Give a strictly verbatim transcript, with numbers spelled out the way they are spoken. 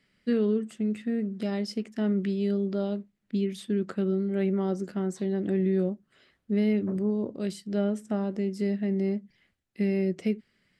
Güzel olur çünkü gerçekten bir yılda bir sürü kadın rahim ağzı kanserinden ölüyor ve bu aşı da sadece hani e, tek